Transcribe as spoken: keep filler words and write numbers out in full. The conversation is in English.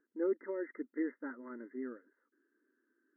No charge could pierce that line of zeros.